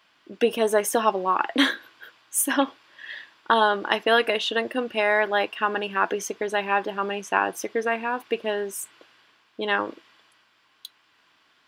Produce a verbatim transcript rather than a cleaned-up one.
because I still have a lot. So um, I feel like I shouldn't compare like how many happy stickers I have to how many sad stickers I have, because, you know,